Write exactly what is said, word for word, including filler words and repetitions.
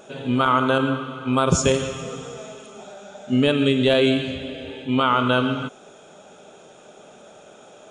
maanaam marché menn njaay maanaam